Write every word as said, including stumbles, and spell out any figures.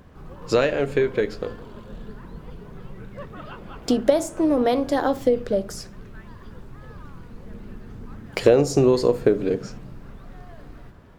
Sei ein Philplexer. Die besten Momente auf Philplex. Grenzenlos auf Philplex.